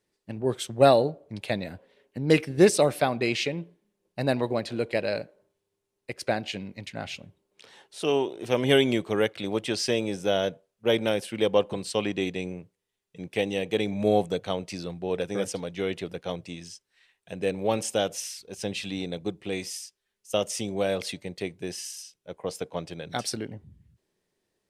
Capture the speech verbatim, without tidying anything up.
and works well in Kenya, and make this our foundation, and then we're going to look at a expansion internationally. So if I'm hearing you correctly, what you're saying is that right now it's really about consolidating in Kenya, getting more of the counties on board. I think right. that's the majority of the counties. And then once that's essentially in a good place, start seeing where else you can take this across the continent. Absolutely.